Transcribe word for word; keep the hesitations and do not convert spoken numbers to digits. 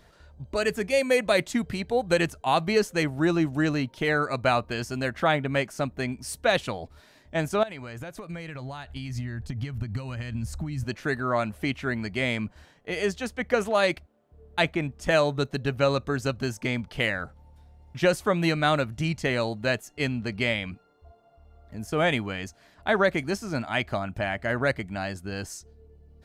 But it's a game made by two people that it's obvious they really, really care about this, and they're trying to make something special. And so anyways, that's what made it a lot easier to give the go-ahead and squeeze the trigger on featuring the game. It's just because, like, I can tell that the developers of this game care, just from the amount of detail that's in the game. And so anyways, I recognize this is an icon pack. I recognize this.